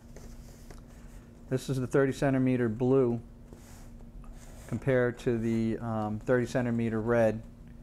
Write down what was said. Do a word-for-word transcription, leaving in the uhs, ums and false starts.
This is the thirty centimeter blue compared to the um, thirty centimeter red.